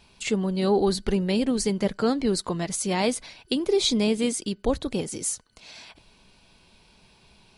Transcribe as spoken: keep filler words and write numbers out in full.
testemunhou os primeiros intercâmbios comerciais entre chineses e portugueses.